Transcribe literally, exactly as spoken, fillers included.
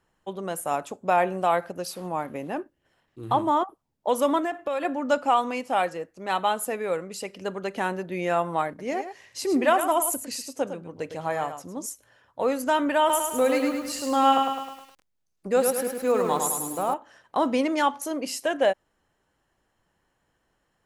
oldu mesela. Çok Berlin'de arkadaşım var benim. Hı hı. Ama o zaman hep böyle burada kalmayı tercih ettim. Ya ben seviyorum bir şekilde burada kendi dünyam var diye. Şimdi biraz daha sıkıştı tabii buradaki hayatımız. O yüzden biraz böyle yurt dışına göz kırpıyorum aslında. Ama benim yaptığım işte de